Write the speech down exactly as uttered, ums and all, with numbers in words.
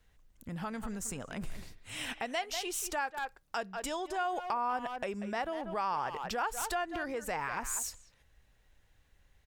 and hung him from the ceiling. And then she stuck a dildo on a metal rod just under his ass